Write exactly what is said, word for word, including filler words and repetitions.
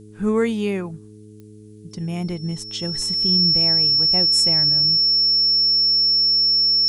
"Who are you?" demanded Miss Josephine Barry without ceremony.